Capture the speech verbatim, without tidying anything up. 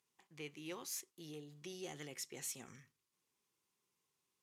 de Dios y el día de la expiación.